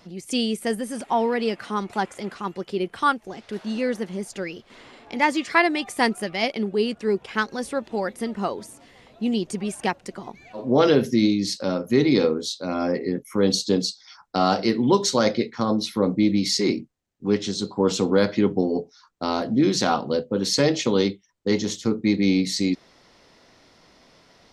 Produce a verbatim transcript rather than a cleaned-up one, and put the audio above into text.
U C says this is already a complex and complicated conflict with years of history. And as you try to make sense of it and wade through countless reports and posts, you need to be skeptical. One of these uh, videos, uh, for instance, uh, it looks like it comes from B B C, which is, of course, a reputable uh, news outlet. But essentially, they just took B B C